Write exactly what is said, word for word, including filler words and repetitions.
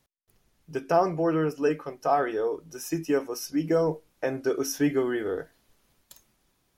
The town borders Lake Ontario, the city of Oswego, and the Oswego River.